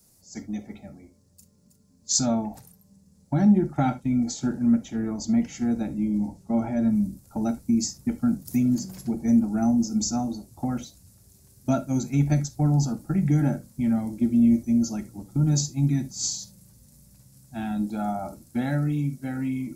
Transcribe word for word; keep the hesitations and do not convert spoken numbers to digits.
significantly. So when you're crafting certain materials, make sure that you go ahead and collect these different things within the realms themselves, of course. But those Apex portals are pretty good at, you know, giving you things like Lacunas ingots and uh, very, very